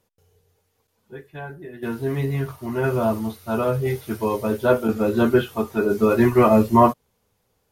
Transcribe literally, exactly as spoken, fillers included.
فکر کردی اجازه میدیم خونه و مستراحی که با وجب وجبش خاطره داریم رو از ما بگیری؟